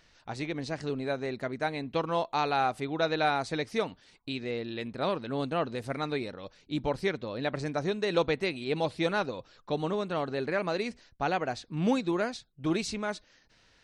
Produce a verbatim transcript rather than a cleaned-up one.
Así que mensaje de unidad del capitán en torno a la figura de la selección y del entrenador, del nuevo entrenador, de Fernando Hierro. Y por cierto, en la presentación de Lopetegui, emocionado como nuevo entrenador del Real Madrid, palabras muy duras, durísimas,